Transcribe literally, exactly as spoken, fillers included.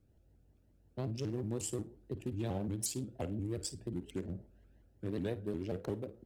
Angelo Mosso, étudiant en médecine à l'université de Turin, est l'élève de Jacob